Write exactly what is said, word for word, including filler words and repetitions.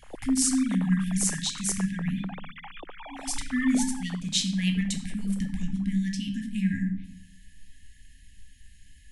Consoling her for such discovery, most earnestly did she labor to prove the probability of error.